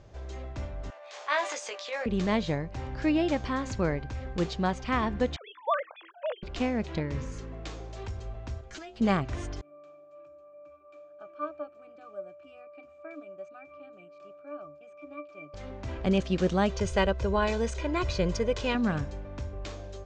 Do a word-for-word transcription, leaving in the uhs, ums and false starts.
As a security measure, create a password, which must have between characters. Click Next. A pop-up window will appear confirming the SmartCam H D Pro is connected. And if you would like to set up the wireless connection to the camera,